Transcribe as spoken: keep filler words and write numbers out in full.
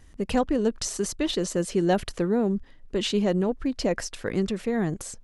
The Kelpie looked suspicious as he left the room, but she had no pretext for interference.